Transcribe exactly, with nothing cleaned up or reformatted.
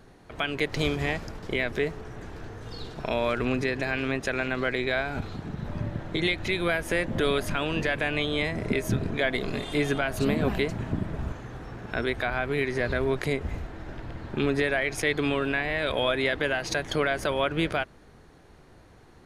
अपन के थीम है यहाँ पे, और मुझे ध्यान में चलाना पड़ेगा। इलेक्ट्रिक बस है तो साउंड ज़्यादा नहीं है इस गाड़ी में, इस बस में। ओके, अभी कहाँ भीड़ ज़्यादा। ओके, मुझे राइट साइड मुड़ना है और यहाँ पे रास्ता थोड़ा सा और भी पार